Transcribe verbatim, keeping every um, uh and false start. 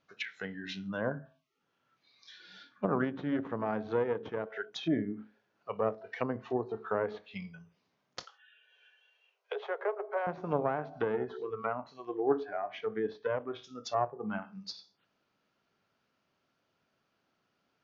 Put your fingers in there. I want to read to you from Isaiah chapter two about the coming forth of Christ's kingdom. It shall come to pass in the last days, when the mountain of the Lord's house shall be established in the top of the mountains,